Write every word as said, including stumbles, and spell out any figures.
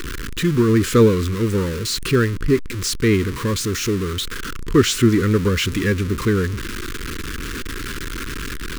Two burly fellows in overalls, carrying pick and spade across their shoulders, pushed through the underbrush at the edge of the clearing.